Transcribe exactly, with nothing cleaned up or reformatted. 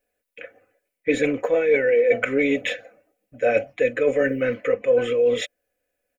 His inquiry agreed that the government proposals